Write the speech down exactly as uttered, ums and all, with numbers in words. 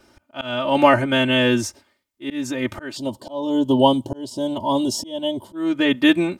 Uh, Omar Jimenez is a person of color, the one person on the C N N crew they didn't